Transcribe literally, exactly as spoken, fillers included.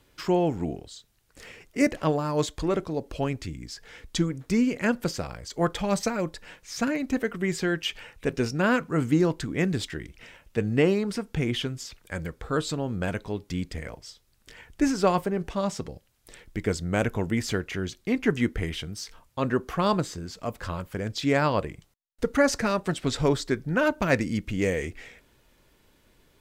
control rules. It allows political appointees to de-emphasize or toss out scientific research that does not reveal to industry the names of patients and their personal medical details. This is often impossible because medical researchers interview patients under promises of confidentiality. The press conference was hosted not by the E P A,